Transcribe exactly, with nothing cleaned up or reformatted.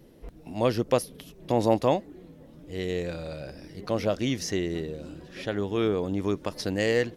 Moi, je passe de temps en temps et, euh, et quand j'arrive, c'est chaleureux au niveau personnel.